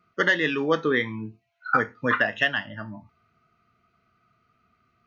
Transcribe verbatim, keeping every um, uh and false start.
ก็ได้เรียนรู้ว่าตัวเองห่วยห่วยแตกแค่ไหนครับหมอ